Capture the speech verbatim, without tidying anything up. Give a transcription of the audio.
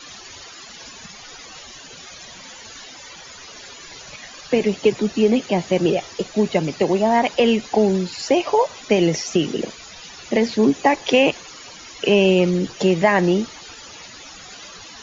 Pero es que tú tienes que hacer, mira, escúchame, te voy a dar el consejo del siglo. Resulta que, eh, que Dani